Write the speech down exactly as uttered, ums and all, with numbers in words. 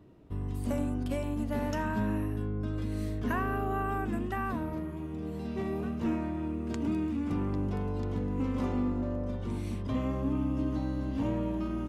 Thinking that I, I wanna know. Mm-hmm. Mm-hmm.